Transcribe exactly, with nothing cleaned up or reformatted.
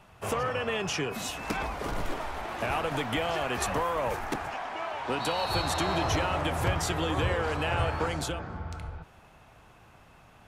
Third and inches. Out of the gun, it's Burrow. The Dolphins do the job defensively there, and now it brings up